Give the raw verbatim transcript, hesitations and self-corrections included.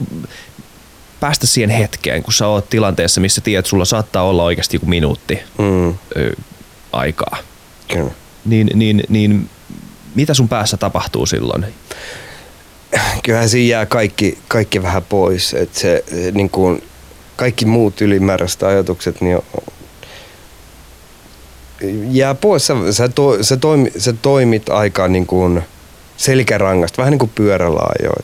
päästä siihen hetkeen, kun sä oot tilanteessa, missä tiedät, että sulla saattaa olla oikeasti joku minuutti mm. ö, aikaa. Kyllä. Niin, niin, niin mitä sun päässä tapahtuu silloin? Kyllähän siinä jää kaikki, kaikki vähän pois. Että se, niin kuin kaikki muut ylimääräiset ajatukset niin jää pois. Sä, sä, to, sä, toimi, sä toimit aika niin kuin selkärangasta, vähän niin kuin pyörällä ajoit.